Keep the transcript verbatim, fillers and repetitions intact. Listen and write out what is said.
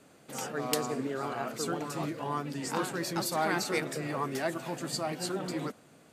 Are you guys going to be around uh, after certainty on the horse racing side, certainty on the agriculture side, certainty with